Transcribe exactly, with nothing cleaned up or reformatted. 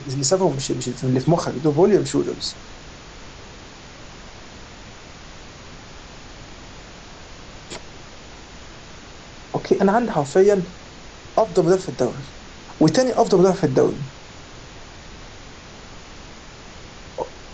اللي سافروا مش مش اللي في مخك دول فوليوم شوترز. اوكي انا عندي حرفيا افضل مدرب في الدوري وتاني افضل مدرب في الدوري